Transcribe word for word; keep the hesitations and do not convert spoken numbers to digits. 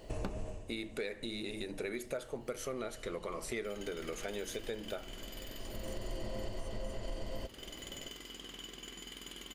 y, y, y entrevistas con personas que lo conocieron desde los años setenta.